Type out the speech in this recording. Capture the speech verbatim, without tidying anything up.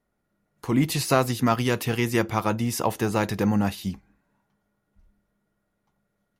Politisch sah sich Maria Theresia Paradis auf der Seite der Monarchie.